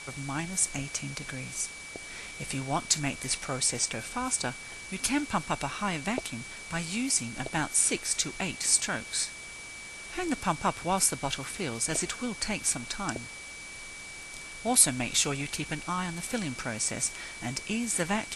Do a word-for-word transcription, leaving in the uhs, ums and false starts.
of minus eighteen degrees. If you want to make this process go faster, you can pump up a high vacuum by using about six to eight strokes. Hang the pump up whilst the bottle fills, as it will take some time. Also make sure you keep an eye on the filling process and ease the vacuum